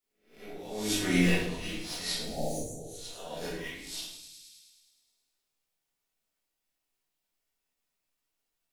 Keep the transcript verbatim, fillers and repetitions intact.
Always read it.